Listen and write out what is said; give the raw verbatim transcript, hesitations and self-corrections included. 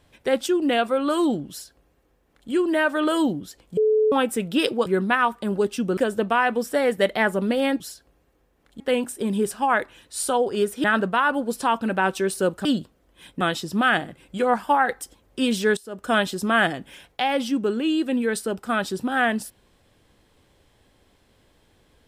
that you never lose. You never lose. You're going to get what your mouth and what you believe. Because the Bible says that as a man thinks in his heart, so is he. Now, the Bible was talking about your subconscious mind. Your heart is your subconscious mind. As you believe in your subconscious mind,